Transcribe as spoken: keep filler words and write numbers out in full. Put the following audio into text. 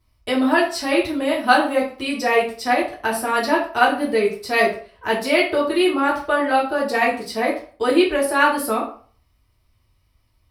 एम्हर छठिमे हर व्यक्ति जाइत छथि आ साँझक अर्घ्य दैत छथि आ जे टोकरी माथ पर लऽ कऽ जाइत छथि ओहि प्रसादसँ